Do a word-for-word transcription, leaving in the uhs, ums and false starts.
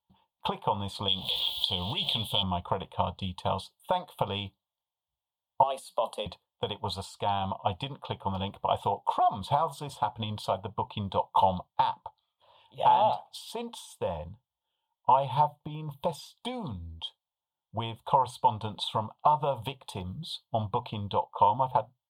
click on this link to reconfirm my credit card details. Thankfully, I spotted that it was a scam. I didn't click on the link, but I thought, crumbs, how's this happening inside the booking dot com app? Yeah. And since then, I have been festooned with correspondence from other victims on booking dot com. I've had